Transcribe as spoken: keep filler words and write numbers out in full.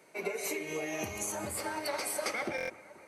That shit.